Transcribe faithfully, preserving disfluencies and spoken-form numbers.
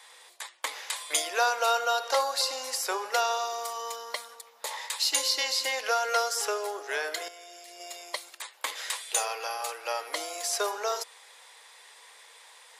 咪啦啦啦哆西嗦啦，西西西啦啦嗦来咪，啦啦啦咪嗦啦。